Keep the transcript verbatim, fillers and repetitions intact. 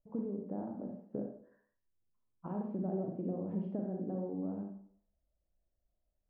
كلي وبتاع. بس عارفة بقى الوقت لو هيشتغل، لو